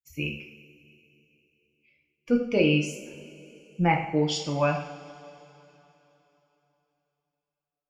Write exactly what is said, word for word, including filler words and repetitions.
Szék. Tu taste, megkóstol.